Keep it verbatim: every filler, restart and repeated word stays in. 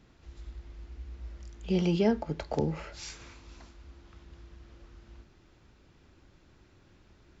илья гудков